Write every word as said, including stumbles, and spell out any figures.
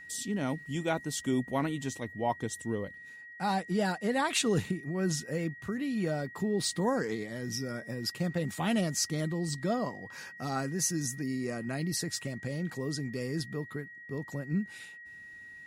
you know, you got the scoop. Why don't you just, like, walk us through it? Uh, yeah, it actually was a pretty uh, cool story as uh, as campaign finance scandals go. Uh, this is the uh, ninety-six campaign, closing days, Bill, Bill Clinton.